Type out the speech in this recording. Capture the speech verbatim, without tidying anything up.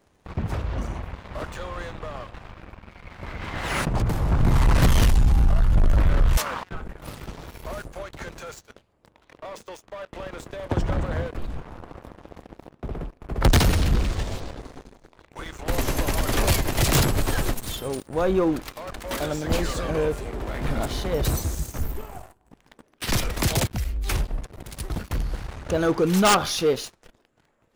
Artillery inbound. Hard point contested. Hostile spy plane established overhead. We've lost the hard point. So while you eliminate uh, assist, ik ken ook een narcist.